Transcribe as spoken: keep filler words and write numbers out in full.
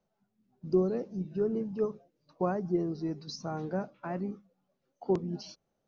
Dore ibyo ni byo twagenzuye dusanga ari ko biri